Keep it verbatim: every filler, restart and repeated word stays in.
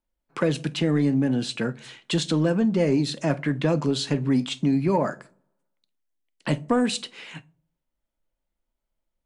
Presbyterian minister just eleven days after Douglass had reached New York. At first,